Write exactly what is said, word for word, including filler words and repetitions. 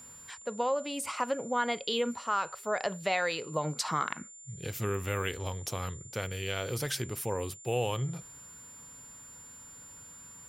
The Wallabies haven't won at Eden Park for a very long time. Yeah, for a very long time, Danny. Uh, it was actually before I was born.